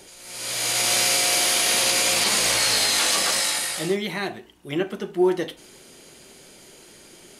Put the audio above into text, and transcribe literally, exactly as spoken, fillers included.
And there you have it. We end up with a board that's